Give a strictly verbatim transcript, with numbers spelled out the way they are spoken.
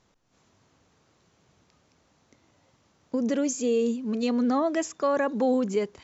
у друзей мне много скоро будет